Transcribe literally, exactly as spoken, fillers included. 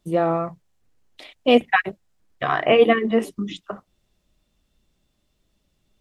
Ya. Neyse ya, eğlence sonuçta.